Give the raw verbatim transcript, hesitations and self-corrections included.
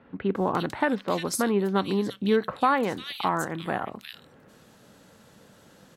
people on a pedestal with money does not mean your clients are and will.